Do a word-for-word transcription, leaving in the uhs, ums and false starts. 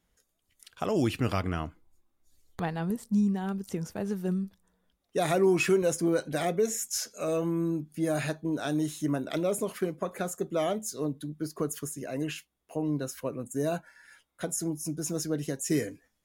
Hallo, ich bin Ragnar. Mein Name ist Nina, beziehungsweise Wim. Ja, hallo, schön, dass du da bist. Ähm, wir hatten eigentlich jemand anders noch für den Podcast geplant und du bist kurzfristig eingesprungen, das freut uns sehr. Kannst du uns ein bisschen was über dich erzählen?